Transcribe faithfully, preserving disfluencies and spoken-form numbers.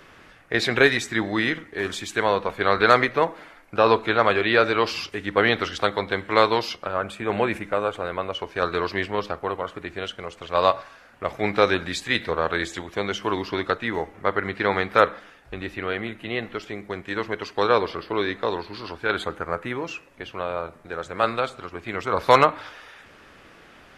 es en redistribuir el sistema dotacional del ámbito, dado que la mayoría de los equipamientos que están contemplados han sido modificadas a la demanda social de los mismos, de acuerdo con las peticiones que nos traslada la Junta del Distrito. La redistribución de suelo de uso educativo va a permitir aumentar en diecinueve mil quinientos cincuenta y dos metros cuadrados el suelo dedicado a los usos sociales alternativos, que es una de las demandas de los vecinos de la zona.